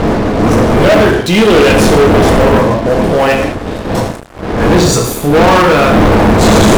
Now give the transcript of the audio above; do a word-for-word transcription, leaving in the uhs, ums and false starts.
Another dealer that sold this motor at one point, and this is a Florida